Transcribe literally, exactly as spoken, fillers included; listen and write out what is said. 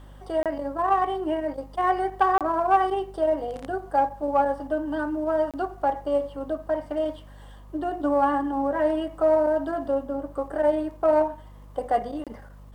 Varinhele, keli tavo varikėliai, du kapuos, du namuos, du partėčių, du parsvėčių, du duonų raiko, du du durkų kraipo. Tai kad irgi